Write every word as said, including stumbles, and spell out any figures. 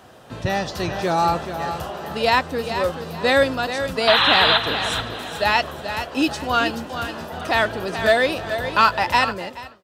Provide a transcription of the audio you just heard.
Fantastic job. The actors were very much their characters. That, that each one character was very uh, adamant.